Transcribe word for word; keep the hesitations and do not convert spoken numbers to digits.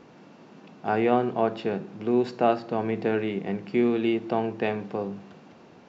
Ion Orchard Blue Stars Dormitory and Kiew Lee Tong Temple